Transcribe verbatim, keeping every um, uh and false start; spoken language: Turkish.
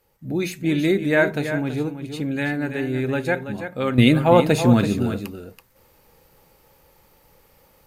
Bu işbirliği diğer taşımacılık biçimlerine de yayılacak mı? Örneğin hava taşımacılığı.